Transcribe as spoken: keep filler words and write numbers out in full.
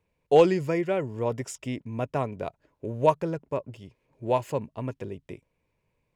ꯑꯣꯂꯤꯚꯩꯔꯥ ꯔꯣꯗ꯭ꯔꯤꯛꯁꯀꯤ ꯃꯇꯥꯡꯗ ꯋꯥꯀꯠꯂꯛꯄꯒꯤ ꯋꯥꯐꯝ ꯑꯃꯠꯇ ꯂꯩꯇꯦ꯫